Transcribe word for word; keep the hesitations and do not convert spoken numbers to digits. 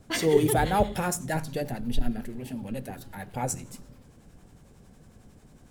So if I now pass that joint admission and matriculation letter, I pass it.